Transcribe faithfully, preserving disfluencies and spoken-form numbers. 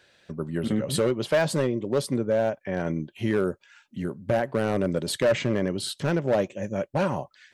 a number of years ago. So it was fascinating to listen to that and hear your background and the discussion. And it was kind of like, I thought, wow,